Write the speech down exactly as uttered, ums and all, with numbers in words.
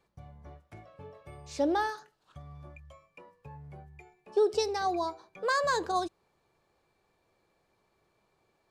什么？又见到我，妈妈高兴。